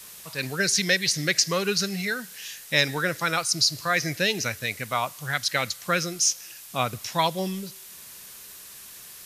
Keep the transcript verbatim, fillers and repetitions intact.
And we're going to see maybe some mixed motives in here, and we're going to find out some surprising things, I think, about perhaps God's presence, uh, the problems